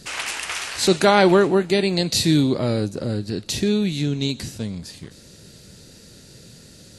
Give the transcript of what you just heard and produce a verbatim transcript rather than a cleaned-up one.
So, Guy, we're we're getting into uh, uh, two unique things here.